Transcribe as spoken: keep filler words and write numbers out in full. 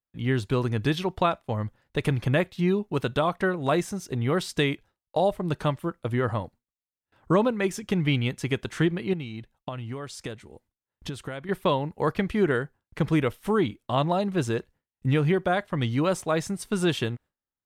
years building a digital platform that can connect you with a doctor licensed in your state, all from the comfort of your home. Roman makes it convenient to get the treatment you need on your schedule. Just grab your phone or computer, complete a free online visit, and you'll hear back from a U S licensed physician